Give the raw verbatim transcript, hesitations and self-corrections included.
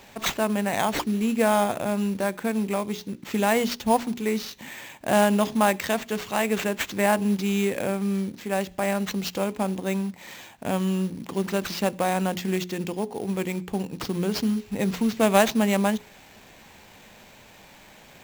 Potsdam in der ersten Liga, ähm, da können, glaube ich, vielleicht, hoffentlich äh, nochmal Kräfte freigesetzt werden, die ähm, vielleicht Bayern zum Stolpern bringen. Ähm, grundsätzlich hat Bayern natürlich den Druck, unbedingt punkten zu müssen. Im Fußball weiß man ja manchmal,